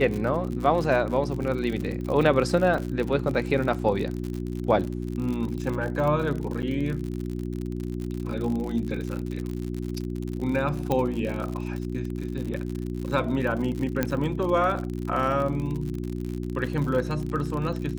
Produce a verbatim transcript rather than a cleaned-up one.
Bien, ¿no? Vamos a, vamos a poner el límite. A una persona le puedes contagiar una fobia. ¿Cuál? Mm, se me acaba de ocurrir algo muy interesante. Una fobia... Oh, ¿qué, ¿Qué sería? O sea, mira, mi, mi pensamiento va a... Um, por ejemplo, esas personas que